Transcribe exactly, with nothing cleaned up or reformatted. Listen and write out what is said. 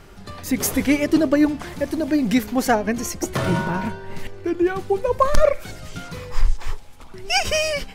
sixty K? Ito na ba yung, ito na ba yung gift mo sa akin sa sixty K, par? Dalihan mo na, par! Hihi!